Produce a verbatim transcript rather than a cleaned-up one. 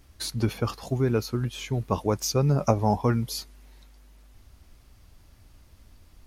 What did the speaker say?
de faire trouver la solution par Watson avant Holmes.